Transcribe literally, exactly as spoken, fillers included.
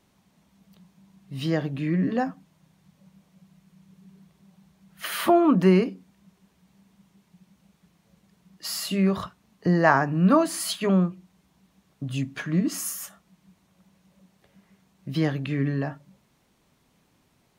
virgule, fondée sur la notion du plus, virgule,